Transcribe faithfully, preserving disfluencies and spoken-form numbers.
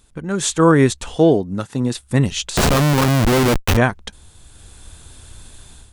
But no story is told, nothing is finished. Someone will object.